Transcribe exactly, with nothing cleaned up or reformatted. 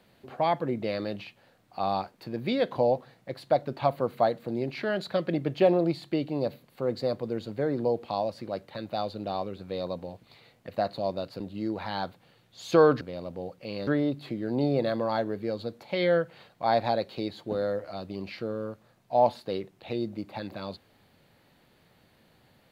property damage uh, to the vehicle, expect a tougher fight from the insurance company. But generally speaking, if, for example, there's a very low policy like ten thousand dollars available, if that's all that's, and you have surgery available and injury to your knee, an M R I reveals a tear. I've had a case where uh, the insurer, Allstate, paid the ten thousand dollars